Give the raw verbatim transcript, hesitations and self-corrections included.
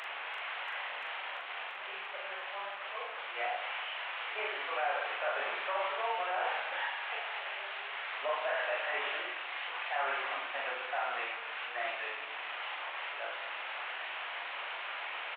Yeah. Even from our, if that is responsible, whatever. Lost expectations, carry something of the family name with you.